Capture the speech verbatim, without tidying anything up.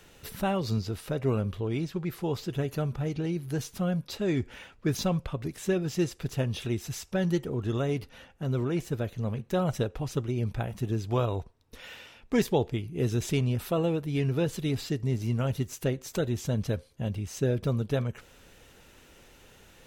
Thousands of federal employees will be forced to take unpaid leave this time too, with some public services potentially suspended or delayed and the release of economic data possibly impacted as well. Bruce Wolpe is a senior fellow at the University of Sydney's United States Studies Centre, and he served on the Democratic